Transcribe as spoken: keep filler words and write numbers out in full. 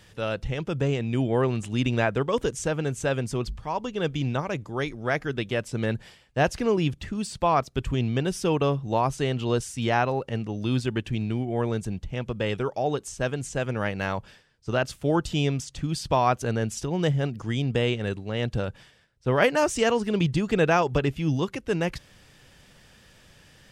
The Tampa Bay and New Orleans leading that. They're both at seven and seven, so it's probably going to be not a great record that gets them in. That's going to leave two spots between Minnesota, Los Angeles, Seattle, and the loser between New Orleans and Tampa Bay. They're all at seven seven right now. So that's four teams, two spots, and then still in the hunt, Green Bay and Atlanta. So right now, Seattle's going to be duking it out, but if you look at the next